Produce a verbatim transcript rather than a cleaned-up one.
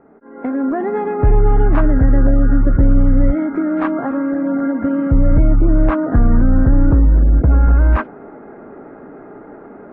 And I'm running out of running out of running out of reasons to be with you. I don't really wanna be with you.